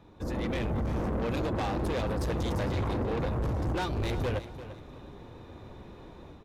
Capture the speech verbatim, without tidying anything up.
日子里面，我能够把最好的成绩展现给国人，让每个人。